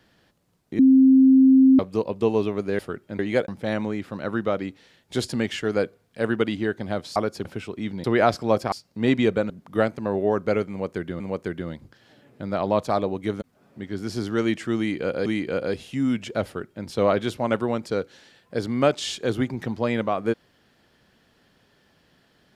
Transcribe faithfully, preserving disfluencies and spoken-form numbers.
Abdullah's over there for it, and you got from family, from everybody, just to make sure that everybody here can have Salat's official evening. So we ask Allah Ta'ala maybe a grant them a reward better than what they're doing, what they're doing, and that Allah Ta'ala will give them, because this is really truly a, a, a huge effort. And so I just want everyone to, as much as we can complain about this,